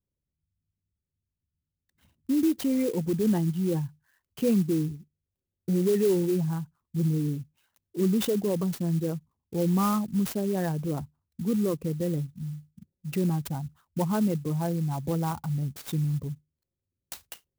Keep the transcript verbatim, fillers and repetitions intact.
Ndị chịrị obodo Naịjirịa kemgbe nnwere onwe ha gụnyere Olusegun Obasanjo, Umar Musa Yar'Adua, Goodluck Ebele Jonathan, Muhammadu Buhari na Bola Ahmed Tinubu.